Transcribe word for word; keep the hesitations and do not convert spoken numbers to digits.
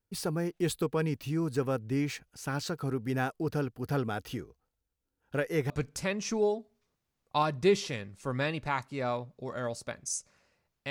समय यस्तो पनि थियो जब देश शासकहरू बिना उथलपुथलमा थियो र एघार potential audition for Manny Pacquiao or Errol Spence.